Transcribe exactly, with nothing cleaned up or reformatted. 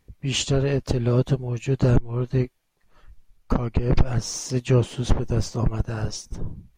بیشتر اطلاعات موجود در مورد کاگب از سه جاسوس به دست آمده است.